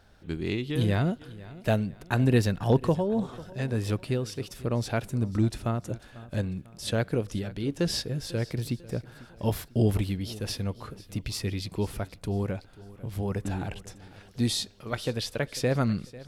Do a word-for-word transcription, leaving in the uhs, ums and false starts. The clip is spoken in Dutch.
bewegen. Ja, dan het andere zijn alcohol. Hè, dat is ook heel slecht voor ons hart en de bloedvaten. En suiker of diabetes, hè, suikerziekte. Of overgewicht, dat zijn ook typische risicofactoren voor het hart. Dus wat je er straks zei, van